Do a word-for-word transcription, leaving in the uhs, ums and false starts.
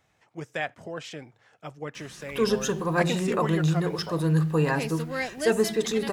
którzy przeprowadzili oględziny uszkodzonych pojazdów, zabezpieczyli